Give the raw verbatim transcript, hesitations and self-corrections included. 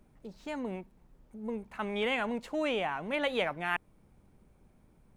ไอ้เหี้ยมึงมึงทำงี้ได้ไงมึงช่วยอ่ะไม่ละเอียดกับงาน